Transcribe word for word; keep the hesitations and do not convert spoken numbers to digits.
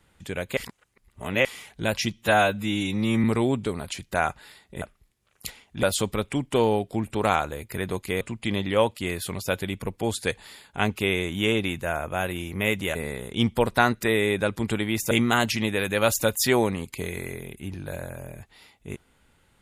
la città di Nimrud, una città eh, soprattutto culturale, credo che tutti negli occhi, e sono state riproposte anche ieri da vari media, eh, importante dal punto di vista delle immagini delle devastazioni che il, eh,